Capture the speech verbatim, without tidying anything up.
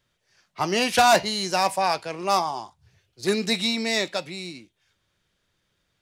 हमेशा ही इजाफा करना, जिंदगी में कभी